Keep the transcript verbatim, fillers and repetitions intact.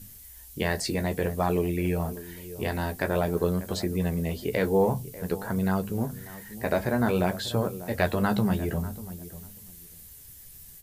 για, έτσι, για να υπερβάλλω λίγο, για να καταλάβει ο κόσμος πόση δύναμη έχει. Εγώ, με το coming out μου, κατάφερα να αλλάξω εκατό άτομα γύρω μου.